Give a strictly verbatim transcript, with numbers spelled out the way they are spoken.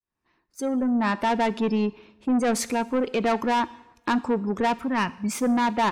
जौ लोंना दादागिरि हिनजाव सिख्लाफोर एदावग्रा आंखौ बुग्राफोरा बिसोरना दा